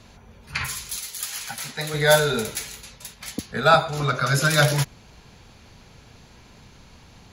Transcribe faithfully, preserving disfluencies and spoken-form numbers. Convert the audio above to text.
Aquí tengo ya el, el ajo, la cabeza de ajo.